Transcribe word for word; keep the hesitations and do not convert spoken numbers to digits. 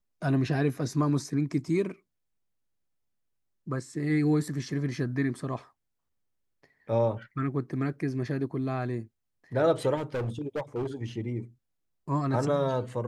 انا مش عارف اسماء ممثلين كتير، بس ايه هو يوسف الشريف اللي شدني بصراحه. اه. انا كنت مركز مشاهدي كلها عليه. ده انا بصراحه تمثيله تحفه يوسف الشريف. اه انا انا اتفرجت.